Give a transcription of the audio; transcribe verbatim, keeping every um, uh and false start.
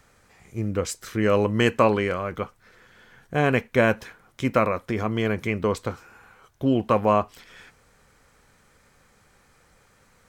industrial metallia, aika äänekkäät kitarat, ihan mielenkiintoista kuultavaa.